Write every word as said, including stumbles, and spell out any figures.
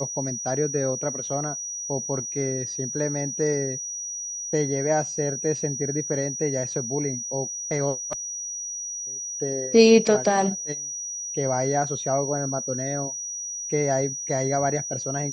los comentarios de otra persona o porque simplemente te lleve a hacerte sentir diferente, ya eso es bullying. O peor, te Sí, total. maltraten, que vaya asociado con el matoneo, que hay, que haya varias personas